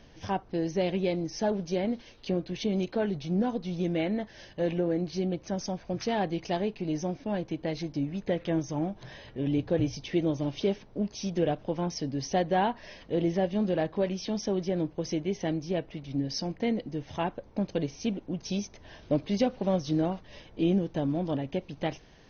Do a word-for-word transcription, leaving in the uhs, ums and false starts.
Frappes aériennes saoudiennes qui ont touché une école du nord du Yémen. L'O N G Médecins sans frontières a déclaré que les enfants étaient âgés de huit à quinze ans. L'école est située dans un fief houthi de la province de Sada. Les avions de la coalition saoudienne ont procédé samedi à plus d'une centaine de frappes contre les cibles houthistes dans plusieurs provinces du nord et notamment dans la capitale